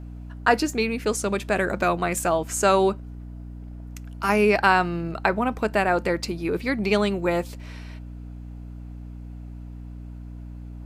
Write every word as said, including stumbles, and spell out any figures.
I just made me feel so much better about myself. So I um I want to put that out there to you. If you're dealing with